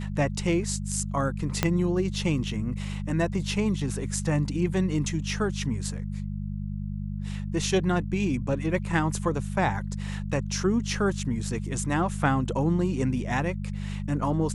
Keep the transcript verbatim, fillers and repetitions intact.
that tastes are continually changing and that the changes extend even into church music. This should not be, but it accounts for the fact that true church music is now found only in the attic and almost